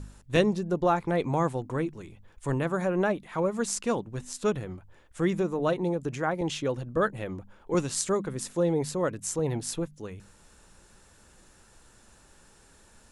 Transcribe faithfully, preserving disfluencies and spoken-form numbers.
Then did the Black Knight marvel greatly, for never had a knight, however skilled, withstood him, for either the lightning of the dragon's shield had burnt him, or the stroke of his flaming sword had slain him swiftly.